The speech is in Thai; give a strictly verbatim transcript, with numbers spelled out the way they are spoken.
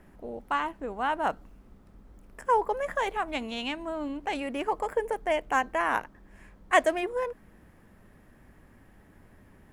กูป่ะหรือว่าแบบเขาก็ไม่เคยทำอย่างงี้ไงมึงแต่อยู่ดีเขาก็ขึ้นสเตตัสอะอาจจะมีเพื่อน